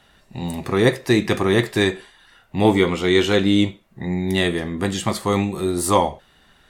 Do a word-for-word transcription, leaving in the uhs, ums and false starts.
projekty i te projekty mówią, że jeżeli, nie wiem, będziesz miał swoją zoo